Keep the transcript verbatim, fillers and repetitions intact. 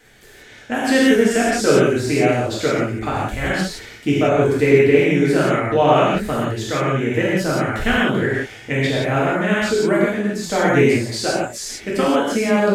That's it for this episode of the Seattle Astronomy Podcast. Keep up with the day-to-day news on our blog, find astronomy events on our calendar, and check out our maps of recommended stargazing sites. It's all at Seattle